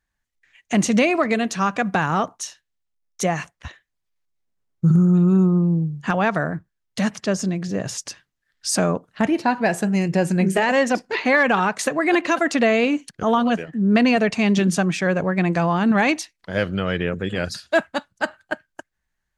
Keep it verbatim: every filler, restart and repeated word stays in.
And today we're going to talk about death. Ooh. However, death doesn't exist. So how do you talk about something that doesn't exist? That is a paradox that we're going to cover today, along with many other tangents, I'm sure, that we're going to go on, right? I have no idea, but yes.